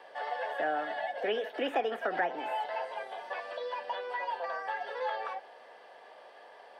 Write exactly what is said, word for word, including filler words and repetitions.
So, three, three settings for brightness.